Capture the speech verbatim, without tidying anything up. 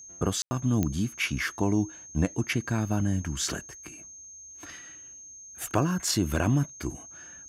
pro slavnou dívčí školu neočekávané důsledky. V paláci v Ramatu